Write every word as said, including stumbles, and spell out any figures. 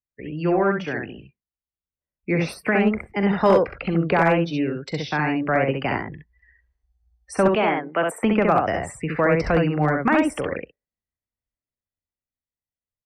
your journey. Your strength and hope can guide you to shine bright again. So again, let's think about this before I tell you more of my story.